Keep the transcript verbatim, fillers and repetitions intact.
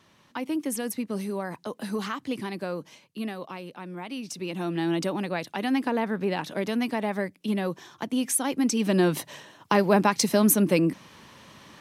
I think there's loads of people who are who happily kind of go, you know, I, I'm ready to be at home now and I don't want to go out. I don't think I'll ever be that. Or I don't think I'd ever, you know, at the excitement even of, I went back to film something